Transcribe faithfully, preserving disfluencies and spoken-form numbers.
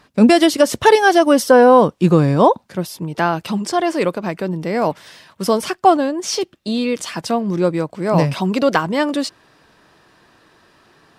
경비 아저씨가 스파링 하자고 했어요. 이거예요? 그렇습니다. 경찰에서 이렇게 밝혔는데요. 우선 사건은 십이 일 자정 무렵이었고요. 네. 경기도 남양주시